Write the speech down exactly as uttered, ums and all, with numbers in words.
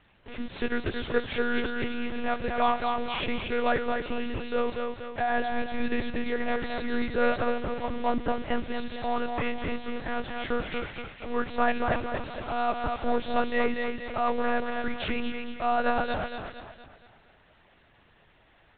Consider the scriptures, reading of the gospel, shape your life like so. As we do this, we are going to have a series of one month on emphasis on evangelism as a church. We're excited uh, for four Sundays. Uh, we're going to have preaching. Uh, the, the,